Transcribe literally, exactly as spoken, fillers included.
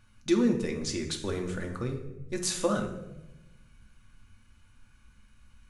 Doing things, he explained frankly. It's fun.